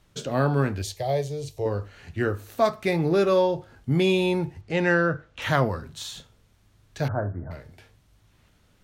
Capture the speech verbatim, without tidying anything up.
armor and disguises for your fucking little mean inner cowards to hide behind.